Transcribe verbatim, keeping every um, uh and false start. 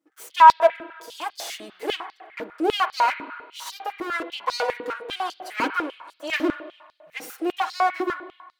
Startup कियत् शीघ्रं अज्ञाताः शतकोटिडालर् company जातम् इति अहं विस्मितः अभवम्।